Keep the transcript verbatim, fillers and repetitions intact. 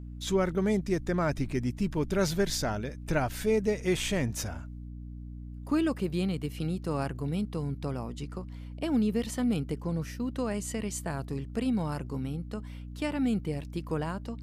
su argomenti e tematiche di tipo trasversale tra fede e scienza. Quello che viene definito argomento ontologico è universalmente conosciuto essere stato il primo argomento chiaramente articolato